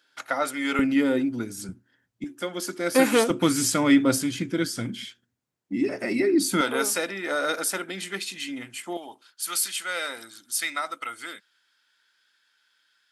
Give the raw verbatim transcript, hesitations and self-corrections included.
sarcasmo e ironia inglesa. Então você tem essa uhum. justaposição aí bastante interessante. E é, e é isso, velho. Uhum. A, série, a, a série é bem divertidinha. Tipo, se você tiver sem nada pra ver,